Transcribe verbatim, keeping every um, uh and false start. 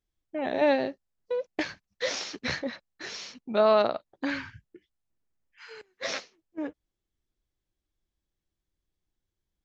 Ouais. Bah,